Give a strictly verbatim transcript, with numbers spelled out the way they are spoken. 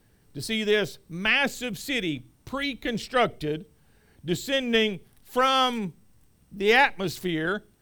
to see this massive city pre-constructed descending from the atmosphere